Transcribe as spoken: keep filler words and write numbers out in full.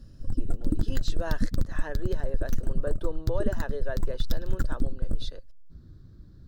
گیرمون. هیچ وقت تحری حقیقتمون و دنبال حقیقت گشتنمون تموم نمیشه.